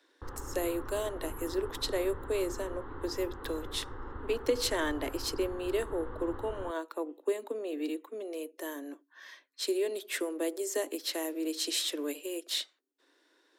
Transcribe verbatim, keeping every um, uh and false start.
za Uganda ezirikukirayo kweza n'okuguza ebitookye baitu ekyanda ekiremiireho kuruga omu mwaka gw'enkumi ibiri ikumi n'etaano kiriyo nikicumbagiza ekyabaire kihikirwe hekyi.